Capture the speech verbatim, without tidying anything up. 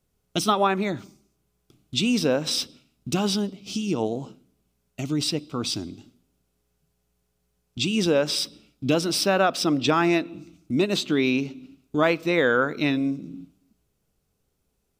That's not why I'm here. Jesus doesn't heal every sick person. Jesus doesn't set up some giant ministry right there in